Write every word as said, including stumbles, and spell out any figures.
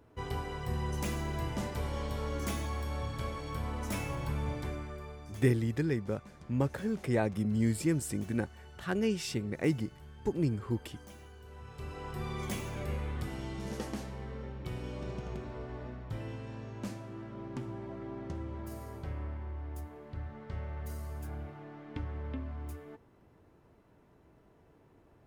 ꯗꯦꯜꯂꯤꯗ ꯂꯩꯕ ꯃꯈꯜ ꯀꯌꯥꯒꯤ ꯃ꯭ꯌꯨꯖꯤꯌꯝꯁꯤꯡꯗꯨꯅ ꯊꯥꯉꯩ ꯁꯦꯡꯅ ꯑꯩꯒꯤ ꯄꯨꯛꯅꯤꯡ ꯍꯨꯈꯤ꯫